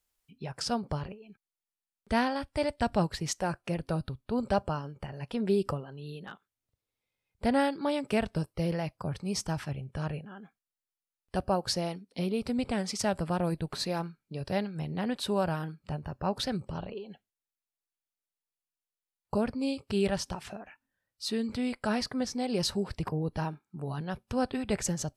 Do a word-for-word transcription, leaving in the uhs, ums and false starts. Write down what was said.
jakson pariin. Täällä teille tapauksista kertoo tuttuun tapaan tälläkin viikolla Niina. Tänään mä aion kertoa teille Courtney Stafferin tarinan. Tapaukseen ei liity mitään sisältövaroituksia, joten mennään nyt suoraan tämän tapauksen pariin. Courtney Kiera Staffer syntyi kahdeskymmenesneljäs huhtikuuta vuonna tuhatyhdeksänsataayhdeksänkymmentäkolme